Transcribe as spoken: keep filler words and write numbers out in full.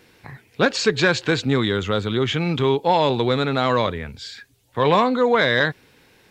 Let's suggest this New Year's resolution to all the women in our audience. For longer wear,